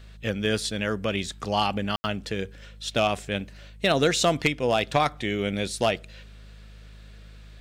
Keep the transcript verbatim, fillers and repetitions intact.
and this, and everybody's globbing on to stuff. And, you know, there's some people I talk to, and it's like,